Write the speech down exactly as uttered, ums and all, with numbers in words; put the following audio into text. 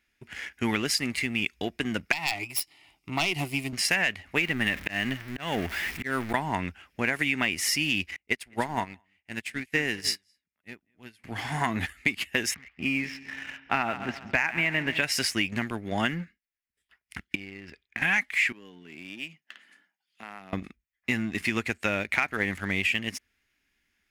who were listening to me open the bags might have even said, wait a minute, Ben, no, you're wrong. Whatever you might see, it's wrong. And the truth is, it was wrong because these, uh, this Batman in the Justice League, number one, is actually, um, in if you look at the copyright information, it's